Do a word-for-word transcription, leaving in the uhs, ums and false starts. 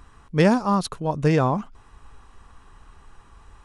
May I ask what they are?